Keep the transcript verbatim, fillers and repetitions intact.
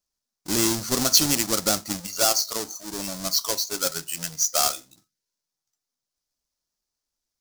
Le informazioni riguardanti il disastro furono nascoste dal regime di Stalin.